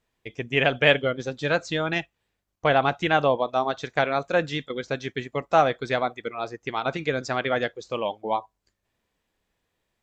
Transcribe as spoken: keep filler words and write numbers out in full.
e che dire albergo è un'esagerazione. Poi la mattina dopo andavamo a cercare un'altra jeep, questa jeep ci portava e così avanti per una settimana, finché non siamo arrivati a questo Longua.